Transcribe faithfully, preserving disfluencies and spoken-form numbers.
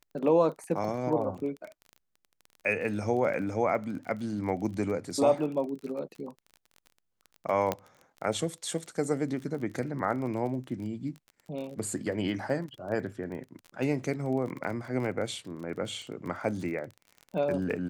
اللي هو كسبته في سوبر اه افريقيا. اللي هو اللي هو قبل قبل الموجود دلوقتي، لا قبل صح؟ الموجود دلوقتي اه. اه، انا شفت شفت كذا فيديو كده بيتكلم عنه ان هو ممكن يجي. مم. بس يعني الحقيقة مش عارف يعني. ايا كان، هو اهم حاجة ما يبقاش ما يبقاش محلي يعني. اه ال-